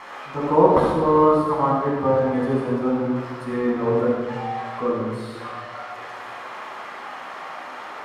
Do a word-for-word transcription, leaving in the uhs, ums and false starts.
The corpse was commanded by Major General J. Northern Cornwallis.